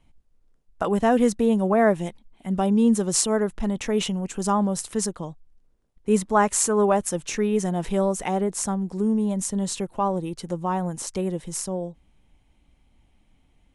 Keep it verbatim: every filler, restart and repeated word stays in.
but without his being aware of it, and by means of a sort of penetration which was almost physical. These black silhouettes of trees and of hills added some gloomy and sinister quality to the violent state of his soul.